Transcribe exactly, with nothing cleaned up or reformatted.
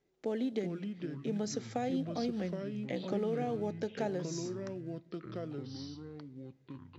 Polydent emulsifying ointment and Colora watercolors.